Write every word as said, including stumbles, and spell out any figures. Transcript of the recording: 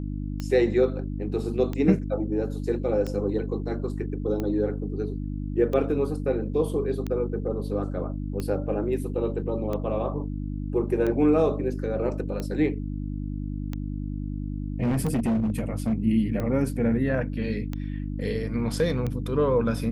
sea idiota. Entonces no tienes la habilidad social para desarrollar contactos que te puedan ayudar con todo eso. Y aparte no seas talentoso, eso tarde o temprano se va a acabar. O sea, para mí eso tarde o temprano va para abajo, porque de algún lado tienes que agarrarte para salir. En eso sí tienes mucha razón. Y la verdad esperaría que, eh, no sé, en un futuro la ciencia